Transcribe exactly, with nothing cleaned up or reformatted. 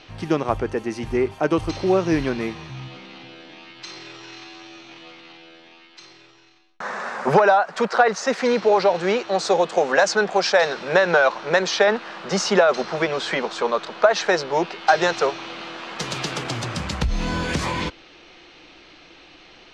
qui donnera peut-être des idées à d'autres coureurs réunionnais. Voilà, Tout Trail, c'est fini pour aujourd'hui. On se retrouve la semaine prochaine, même heure, même chaîne. D'ici là, vous pouvez nous suivre sur notre page Facebook. À bientôt.